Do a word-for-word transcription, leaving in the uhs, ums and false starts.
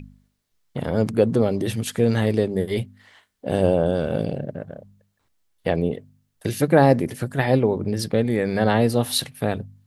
يعني انا بجد ما عنديش مشكله نهائي، لان ايه، آه يعني الفكره عادي، الفكره حلوه بالنسبه لي، ان انا عايز افصل فعلا.